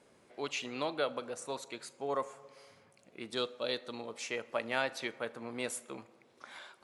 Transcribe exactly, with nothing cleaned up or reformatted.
Очень много богословских споров идет по этому вообще понятию, по этому месту.